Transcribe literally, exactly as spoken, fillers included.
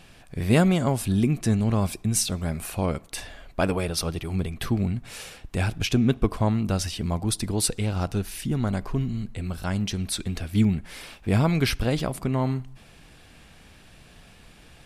Wer mir auf LinkedIn oder auf Instagram folgt, by the way, das solltet ihr unbedingt tun, der hat bestimmt mitbekommen, dass ich im August die große Ehre hatte, vier meiner Kunden im Rhein Gym zu interviewen. Wir haben ein Gespräch aufgenommen.